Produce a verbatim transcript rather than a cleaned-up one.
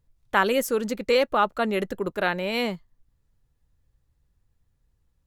தலைய சொரிஞ்சுக்கிட்டே பாப்கார்ன் எடுத்து குடுக்கறானே.